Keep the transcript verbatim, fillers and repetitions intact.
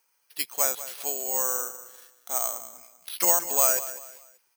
the quest for um, Stormblood